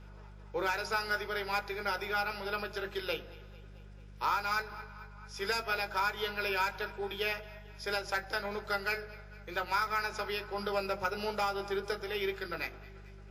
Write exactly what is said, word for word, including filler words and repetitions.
ஒரு அரசாங்க அதிபரை மாற்றுகின்ற அதிகாரம் முதலமைச்சருக்கு இல்லை. ஆனால் சில பல காரியங்களை ஆற்றக்கூடிய சில சட்ட நுணுக்கங்கள் இந்த மாகாண சபையை கொண்டு வந்த பதிமூன்றாவது திருத்தத்திலே இருக்கின்றன.